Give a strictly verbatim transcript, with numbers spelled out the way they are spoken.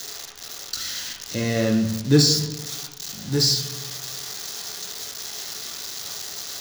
And this, this